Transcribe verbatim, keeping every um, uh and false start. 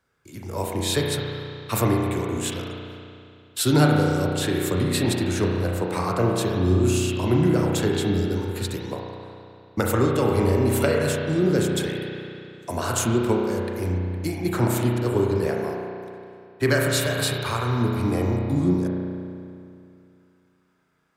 i den offentlige sektor har formentlig gjort udslag. Siden har det været op til forligsinstitutionen at få parterne til at mødes om en ny aftale, som medlemmerne kan stemme om. Man forlod dog hinanden i fredags uden resultat, og meget tyder på, at en egentlig konflikt er rykket nærmere. Det er i hvert fald svært at se parterne med hinanden uden at